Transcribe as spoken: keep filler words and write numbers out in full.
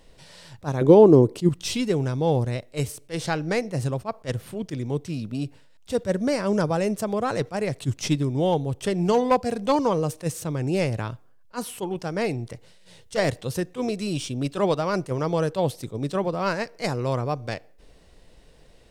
Paragono chi uccide un amore, e specialmente se lo fa per futili motivi, cioè per me ha una valenza morale pari a chi uccide un uomo, cioè non lo perdono alla stessa maniera, assolutamente. Certo, se tu mi dici mi trovo davanti a un amore tossico, mi trovo davanti, e eh, allora vabbè.